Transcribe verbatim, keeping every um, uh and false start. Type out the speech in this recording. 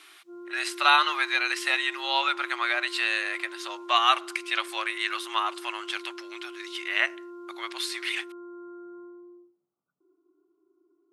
Ed è strano vedere le serie nuove perché magari c'è, che ne so, Bart che tira fuori lo smartphone a un certo punto e tu dici, eh, ma com'è possibile?